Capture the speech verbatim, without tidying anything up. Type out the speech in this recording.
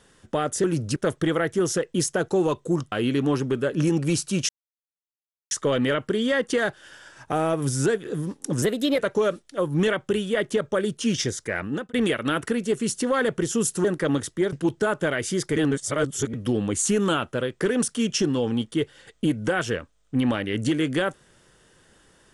по оценке диктов превратился из такого культа или, может быть, да, лингвистического мероприятия в заведение такое мероприятие политическое. Например, на открытии фестиваля присутствуют эксперты, депутаты Российской Думы, сенаторы, крымские чиновники и даже, внимание, делегат